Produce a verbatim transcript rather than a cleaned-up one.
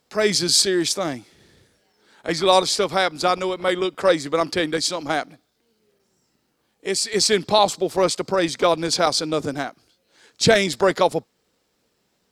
Praise is a serious thing. There's a lot of stuff happens. I know it may look crazy, but I'm telling you, there's something happening. It's, it's impossible for us to praise God in this house and nothing happens. Chains break off of